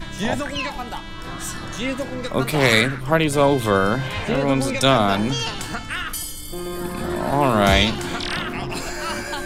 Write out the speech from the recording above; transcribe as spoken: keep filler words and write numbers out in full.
Okay, the party's over. Everyone's done. Alright.